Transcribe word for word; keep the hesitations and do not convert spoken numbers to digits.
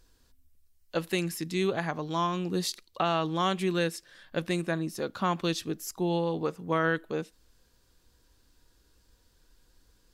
of things to do. I have a long list, uh, laundry list of things I need to accomplish with school, with work, with